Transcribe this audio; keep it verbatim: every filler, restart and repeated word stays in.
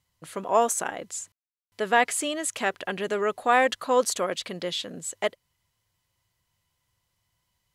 from all sides. The vaccine is kept under the required cold storage conditions at